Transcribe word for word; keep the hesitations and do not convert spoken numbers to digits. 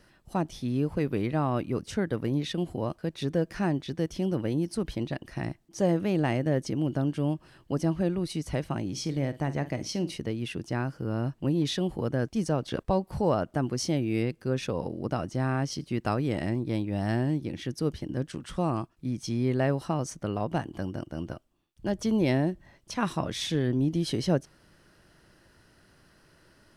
话题会围绕有趣的文艺生活和值得看、值得听的文艺作品展开。在未来的节目当中，我将会陆续采访一系列大家感兴趣的艺术家和文艺生活的缔造者，包括但不限于歌手、舞蹈家、戏剧导演、演员、影视作品的主创，以及 Live House 的老板等等等等。那今年恰好是迷笛学校